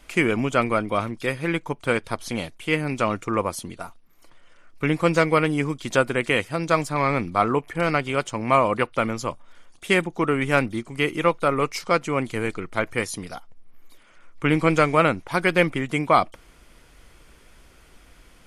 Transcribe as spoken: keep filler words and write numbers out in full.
키 외무장관과 함께 헬리콥터에 탑승해 피해 현장을 둘러봤습니다. 블링컨 장관은 이후 기자들에게 현장 상황은 말로 표현하기가 정말 어렵다면서 피해 복구를 위한 미국의 일억 달러 추가 지원 계획을 발표했습니다. 블링컨 장관은 파괴된 빌딩과